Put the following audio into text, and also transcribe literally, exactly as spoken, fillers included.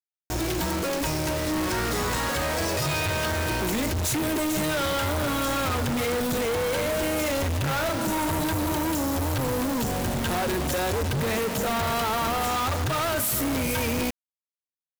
विछड़िया मिले प्रभु हर दर पे